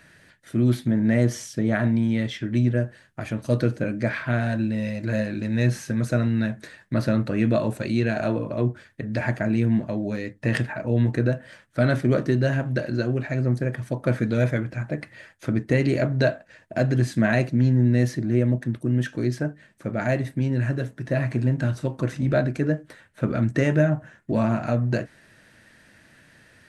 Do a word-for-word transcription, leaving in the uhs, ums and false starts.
فلوس من ناس يعني شريرة عشان خاطر ترجعها ل... ل... لناس مثلا مثلا طيبة أو فقيرة أو أو اتضحك عليهم أو اتاخد حقهم وكده. فأنا في الوقت ده هبدأ زي أول حاجة زي ما قلت لك أفكر في الدوافع بتاعتك. فبالتالي أبدأ أدرس معاك مين الناس اللي هي ممكن تكون مش كويسة، فبعرف مين الهدف بتاعك اللي أنت هتفكر فيه بعد كده، فبقى متابع وأبدأ